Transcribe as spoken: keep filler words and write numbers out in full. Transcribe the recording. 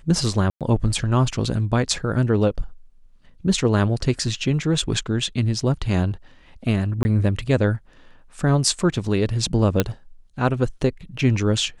Missus Lamel opens her nostrils and bites her underlip. Mister Lamel takes his gingerous whiskers in his left hand, and, bringing them together, frowns furtively at his beloved. Out of a thick, gingerous,